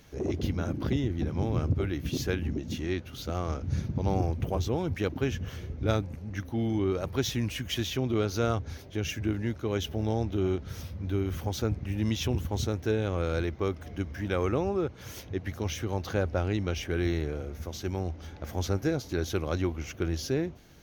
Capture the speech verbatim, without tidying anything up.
et qui m'a appris évidemment un peu les ficelles du métier, tout ça, pendant trois ans. Et puis après, je, là, du coup, euh, après c'est une succession de hasards. Je suis devenu correspondant de, de France, d'une émission de France Inter euh, à l'époque depuis la Hollande. Et puis quand je suis rentré à Paris, bah, je suis allé euh, forcément à France Inter, c'était la seule radio que je connaissais.